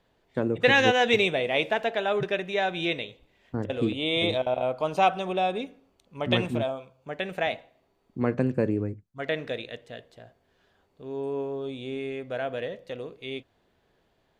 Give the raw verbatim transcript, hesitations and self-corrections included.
चलो इतना ज्यादा भी नहीं भाई, रायता तक अलाउड कर दिया, अब ये नहीं। हाँ, चलो ये आ, कौन सा आपने बोला अभी? Mutton fry, mutton fry mutton curry भाई। मटन करी, अच्छा अच्छा, तो ये बराबर है। चलो एक